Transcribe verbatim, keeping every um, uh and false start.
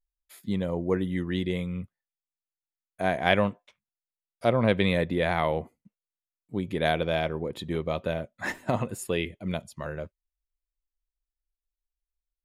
you know, what are you reading? I, I don't, I don't have any idea how we get out of that or what to do about that. Honestly, I'm not smart enough.